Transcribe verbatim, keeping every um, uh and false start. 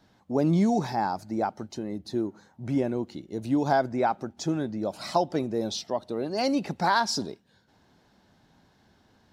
When you have the opportunity to be an Uki, if you have the opportunity of helping the instructor in any capacity,